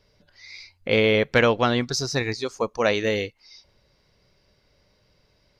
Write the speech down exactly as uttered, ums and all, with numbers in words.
Eh, pero cuando yo empecé a hacer ejercicio fue por ahí de